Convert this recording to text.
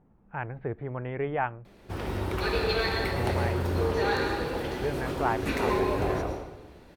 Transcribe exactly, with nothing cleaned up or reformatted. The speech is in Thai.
อ่านหนังสือพิมพ์วันนี้หรือยังรู้ไหมเรื่องนั้นกลายเป็นข่าวไปแล้ว